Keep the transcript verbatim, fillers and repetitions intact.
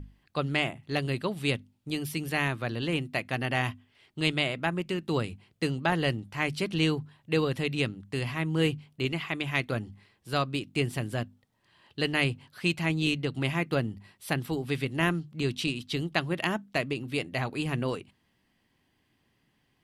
Còn mẹ là người gốc Việt nhưng sinh ra và lớn lên tại Canada. Người mẹ ba mươi tư tuổi, từng ba lần thai chết lưu, đều ở thời điểm từ hai mươi đến hai mươi hai tuần do bị tiền sản giật. Lần này, khi thai nhi được mười hai tuần, sản phụ về Việt Nam điều trị chứng tăng huyết áp tại Bệnh viện Đại học Y Hà Nội.